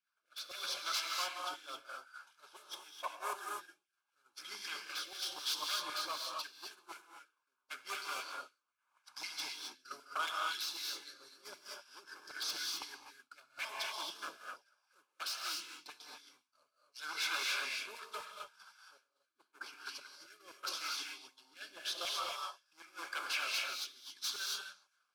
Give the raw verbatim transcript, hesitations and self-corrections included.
осталось воспоминание только азовские походы, великое производство основания Санкт-Петербурга, победа в Древней ранней Северной войне, выход России к Балтике, последним таким завершающим городом последним его деянием стала мирная Камчатская экспедиция,